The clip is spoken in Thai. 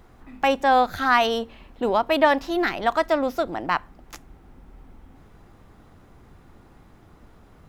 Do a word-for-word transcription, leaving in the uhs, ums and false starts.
ไปเจอใครหรือว่าไปเดินที่ไหนแล้วก็จะรู้สึกเหมือนแบบ